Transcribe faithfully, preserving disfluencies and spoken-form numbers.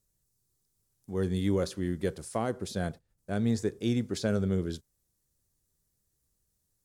where in the U S we would get to five percent, that means that eighty percent of the move is